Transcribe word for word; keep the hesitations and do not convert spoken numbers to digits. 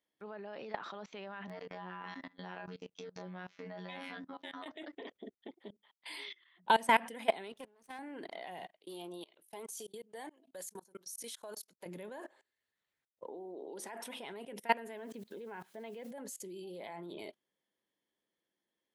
اللي هو اللي هو إيه، لأ خلاص يا جماعة هنرجع لعربية الكبدة المعفنة اللي إحنا نروحها. آه، ساعات تروحي أماكن مثلًا آآ يعني fancy جدًا، بس ما تنبسطيش خالص بالتجربة، و وساعات تروحي أماكن فعلًا زي ما أنتِ بتقولي معفنة جدًا، بس تبقي يعني